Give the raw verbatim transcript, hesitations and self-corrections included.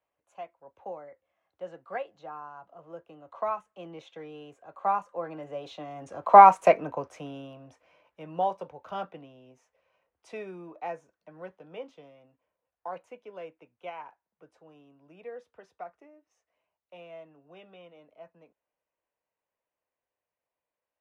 Tech Report does a great job of looking across industries, across organizations, across technical teams, in multiple companies to, as Amrita mentioned, articulate the gap between leaders' perspectives and women and ethnic